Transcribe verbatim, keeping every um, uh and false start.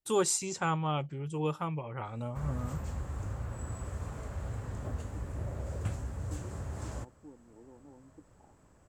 做西餐嘛，比如做个汉堡啥的，嗯。